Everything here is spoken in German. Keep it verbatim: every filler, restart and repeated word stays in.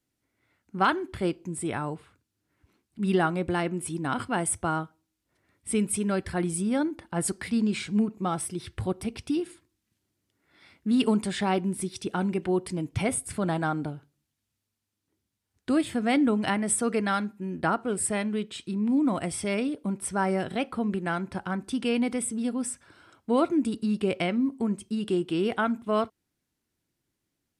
Wann treten Sie auf? Wie lange bleiben Sie nachweisbar? Sind Sie neutralisierend, also klinisch mutmaßlich protektiv? Wie unterscheiden sich die angebotenen Tests voneinander? Durch Verwendung eines sogenannten Double Sandwich Immunoassay und zweier rekombinanter Antigene des Virus wurden die I G M- und I G G-Antworten